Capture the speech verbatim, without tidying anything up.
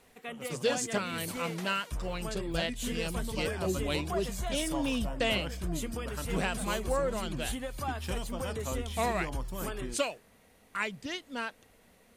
This time, I'm not going to let him get away with anything. You have my word on that. All right. So, I did not